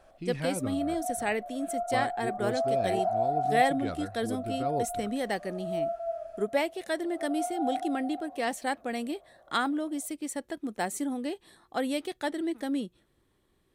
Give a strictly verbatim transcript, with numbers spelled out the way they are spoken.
जबकि इस महीने उसे साढ़े तीन से चार अरब डॉलर के करीब गैर मुल्की कर्जों की किस्तें भी अदा करनी हैं। रुपए की कदर में कमी से मुल्की मंडी पर क्या असरात पड़ेंगे, आम लोग इससे किस हद तक मुतासिर होंगे और यह कि कदर में कमी